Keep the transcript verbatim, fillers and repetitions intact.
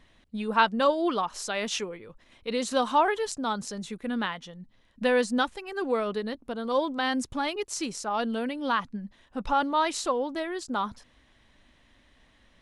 You have no loss, I assure you. It is the horridest nonsense you can imagine. There is nothing in the world in it but an old man's playing at seesaw and learning Latin. Upon my soul, there is not.